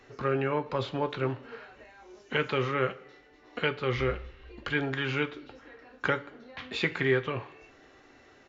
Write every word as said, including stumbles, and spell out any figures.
про него посмотрим. Это же, это же принадлежит как секрету.